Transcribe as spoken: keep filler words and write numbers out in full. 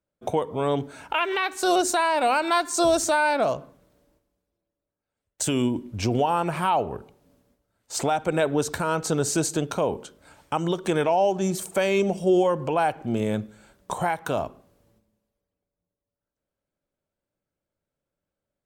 courtroom, I'm not suicidal, I'm not suicidal, to Juwan Howard slapping that Wisconsin assistant coach. I'm looking at all these fame whore black men crack up.